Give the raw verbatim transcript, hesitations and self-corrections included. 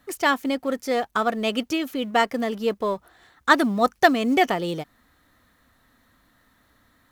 സ്റ്റാഫിനെക്കുറിച്ച് അവർ negative feedback നൽകിയപ്പോ അത് മൊത്തം എൻറെ തലയിലാ.